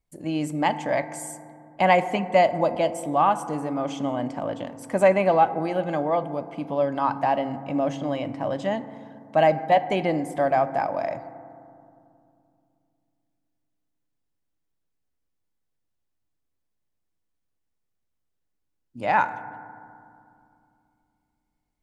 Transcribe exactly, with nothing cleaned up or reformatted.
these metrics. And I think that what gets lost is emotional intelligence. Because I think a lot, we live in a world where people are not that in, emotionally intelligent, but I bet they didn't start out that way. Yeah.